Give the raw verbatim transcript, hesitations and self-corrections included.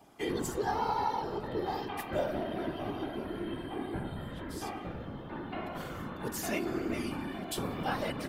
It's loud blackbirds would sing me to my head.